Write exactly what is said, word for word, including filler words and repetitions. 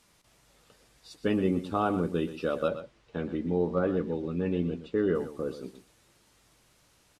Spending time with each other can be more valuable than any material present.